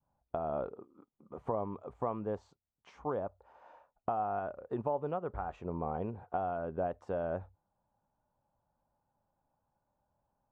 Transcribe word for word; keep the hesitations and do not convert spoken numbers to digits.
uh, from from this trip uh, involved another passion of mine uh, that uh,